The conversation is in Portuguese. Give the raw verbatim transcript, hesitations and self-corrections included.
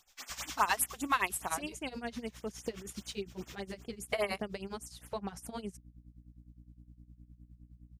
básico demais, sabe? Sim, sim, eu imaginei que fosse ser desse tipo, mas é que eles têm é. também umas formações